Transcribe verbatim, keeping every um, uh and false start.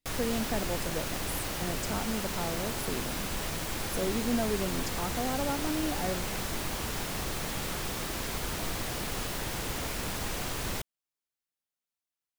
pretty incredible to witness, and it taught me the power of saving. So even though we didn't talk a lot about money, I